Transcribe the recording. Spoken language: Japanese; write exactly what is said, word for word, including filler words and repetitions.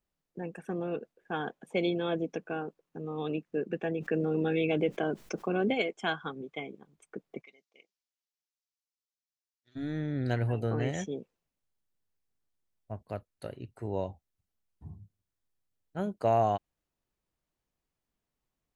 なんかそのさ、セリの味とか、あの、お肉、豚肉の旨味が出たところで、チャーハンみたいなの作ってくれて、うーん、なるほどね。美味しい。わかった。行くわ。なんか、